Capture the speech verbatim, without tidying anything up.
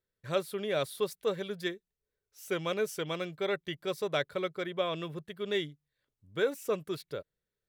ଏହା ଶୁଣି ଆଶ୍ୱସ୍ତ ହେଲୁ ଯେ ସେମାନେ ସେମାନଙ୍କର ଟିକସ ଦାଖଲ କରିବା ଅନୁଭୂତିକୁ ନେଇ ବେଶ୍ ସନ୍ତୁଷ୍ଟ।